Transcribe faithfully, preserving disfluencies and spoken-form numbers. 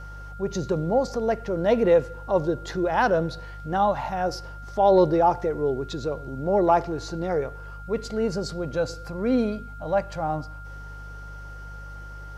which is the most electronegative of the two atoms, now has followed the octet rule, which is a more likely scenario, which leaves us with just three electrons